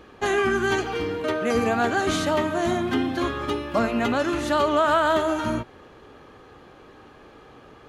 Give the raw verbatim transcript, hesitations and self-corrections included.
Negra me deixa o vento, põe na maruja ao lado.